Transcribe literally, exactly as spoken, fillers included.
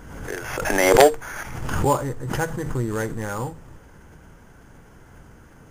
is enabled? Well, it, technically right now,